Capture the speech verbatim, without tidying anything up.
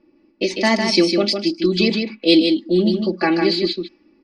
Esta adición constituye el único cambio sustancial